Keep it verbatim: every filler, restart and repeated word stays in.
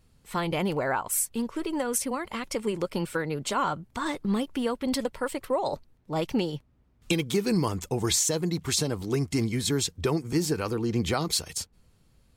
find anywhere else, including those who aren't actively looking for a new job, but might be open to the perfect role, like me. In a given month, over seventy percent of LinkedIn users don't visit other leading job sites.